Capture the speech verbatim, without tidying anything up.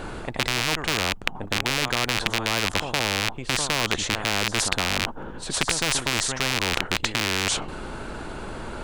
and he helped her up, and when they got into the light of the hall, he saw that she had, this time, successfully strangled her tears.